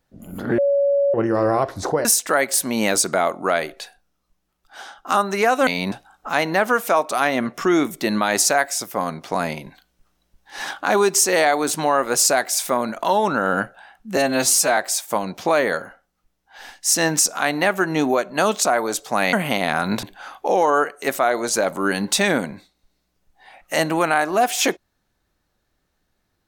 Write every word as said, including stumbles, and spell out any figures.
What are your other options? Quit. This strikes me as about right. On the other hand, I never felt I improved in my saxophone playing. I would say I was more of a saxophone owner than a saxophone player, since I never knew what notes I was playing in hand or if I was ever in tune. And when I left Chicago,